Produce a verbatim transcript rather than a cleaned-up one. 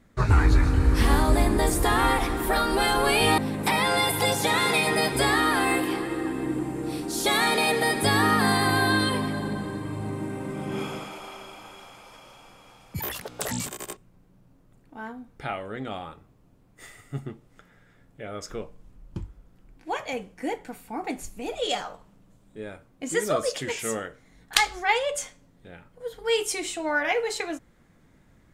How in the start from where we are, endlessly shine in the dark, shine in the dark. Wow. Powering on. Yeah, that's cool. What a good performance video. Yeah. Is this what we too short? I, right? Yeah. It was way too short. I wish it was.